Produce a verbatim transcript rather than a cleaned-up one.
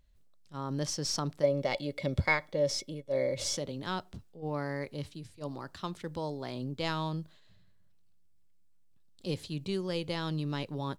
Um, this is something that you can practice either sitting up or if you feel more comfortable laying down. If you do lay down, you might want